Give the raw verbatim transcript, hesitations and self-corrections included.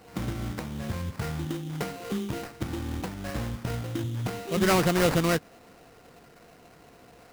Continuamos, amigos, en nuestro